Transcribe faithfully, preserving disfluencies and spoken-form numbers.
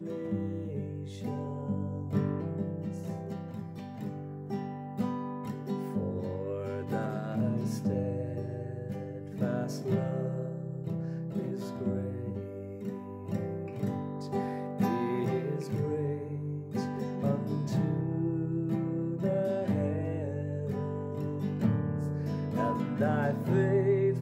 For thy steadfast love is great, is great unto the heavens, and thy faith